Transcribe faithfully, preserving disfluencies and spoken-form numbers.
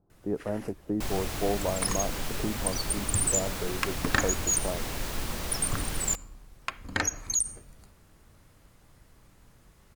The Atlantic seaboard fall line marks the Piedmont's east boundary with the Coastal Plain.